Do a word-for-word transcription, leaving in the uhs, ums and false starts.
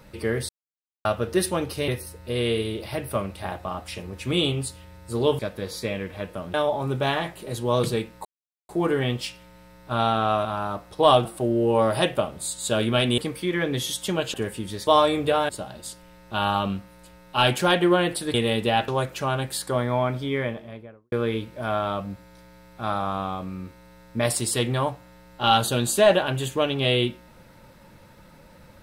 speakers, uh, but this one came with a headphone tap option, which means there's a little got the standard headphone now on the back, as well as a quarter inch uh, plug for headphones. So you might need a computer, and there's just too much if you just volume down size. Um, I tried to run it to the adaptive electronics going on here, and I got a really um, um, messy signal. Uh, so instead, I'm just running a